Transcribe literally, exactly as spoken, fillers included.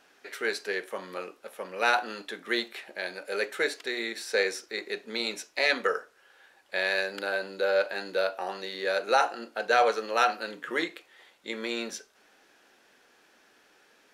Electricity from, uh, from Latin to Greek, and electricity says it, it means amber. And, and, uh, and uh, on the uh, Latin, uh, that was in Latin and Greek, it means